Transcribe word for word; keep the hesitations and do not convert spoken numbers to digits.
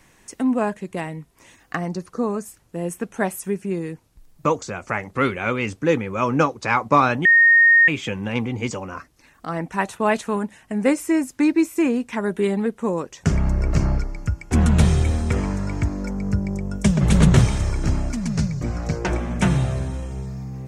and work again. And, of course, there's the press review. Boxer Frank Bruno is blooming well knocked out by a new nation named in his honour. I'm Pat Whitehorn, and this is B B C Caribbean Report.